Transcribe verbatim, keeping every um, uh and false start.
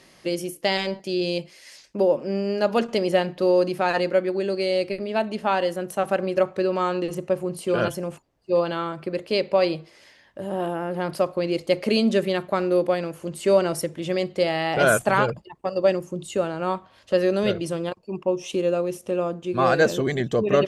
resistenti. Boh, mh, a volte mi sento di fare proprio quello che, che mi va di fare senza farmi troppe domande se poi funziona, se Certo. non funziona, anche perché poi, eh, cioè, non so come dirti, è cringe fino a quando poi non funziona o semplicemente è, è Certo, strano certo, fino a quando poi non funziona, no? Cioè, secondo me certo. bisogna anche un po' uscire da queste Ma logiche, adesso quindi il tuo pure le